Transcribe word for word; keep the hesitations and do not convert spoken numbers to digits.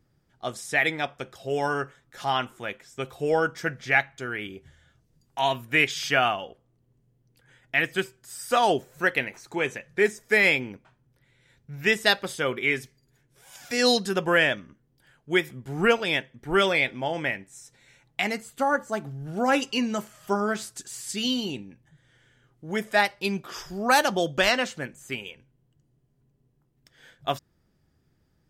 of setting up the core conflicts, the core trajectory of this show. And it's just so freaking exquisite. This thing, this episode is filled to the brim with brilliant, brilliant moments. And it starts, like, right in the first scene with that incredible banishment scene. Of